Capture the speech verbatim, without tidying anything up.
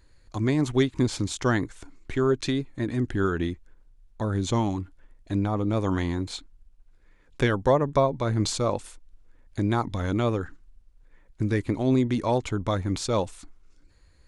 A man's weakness and strength, purity and impurity, are his own and not another man's. They are brought about by himself and not by another, and they can only be altered by himself.